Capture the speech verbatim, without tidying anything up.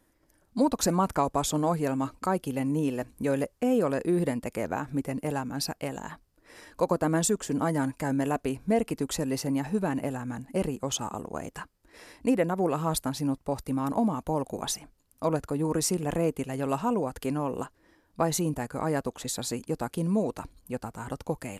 Muutoksen matkaopas on ohjelma kaikille niille, joille ei ole yhdentekevää, miten elämänsä elää. Koko tämän syksyn ajan käymme läpi merkityksellisen ja hyvän elämän eri osa-alueita. Niiden avulla haastan sinut pohtimaan omaa polkuasi. Oletko juuri sillä reitillä, jolla haluatkin olla, vai siintääkö ajatuksissasi jotakin muuta, jota tahdot kokeilla?